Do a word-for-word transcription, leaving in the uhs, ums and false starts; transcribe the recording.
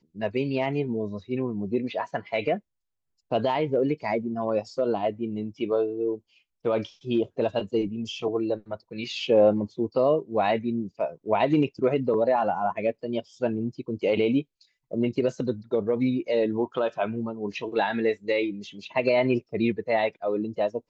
ما بين يعني الموظفين والمدير مش احسن حاجه. فده عايز اقول لك عادي ان هو يحصل، عادي ان انت برضه تواجهي اختلافات زي دي من الشغل لما تكونيش آه، مبسوطه، وعادي ف... وعادي انك تروحي تدوري على على حاجات تانية، خصوصا ان انت كنت قايله لي ان انت بس بتجربي الورك لايف عموما والشغل عامل ازاي، مش مش حاجه يعني الكارير بتاعك او اللي انت عايزه